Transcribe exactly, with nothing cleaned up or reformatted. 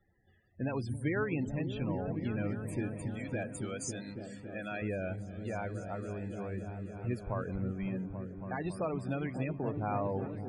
And that was very intentional, you know, to, to do that to us, and and I, uh, yeah, I, I really enjoyed his part in the movie, and I just thought it was another example of how